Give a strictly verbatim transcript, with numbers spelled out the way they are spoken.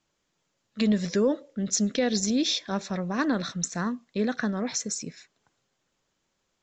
Deg unebdu, nettenkar zik ɣef ṛebɛa neɣ lxemsa, ilaq ad nṛuḥ s asif.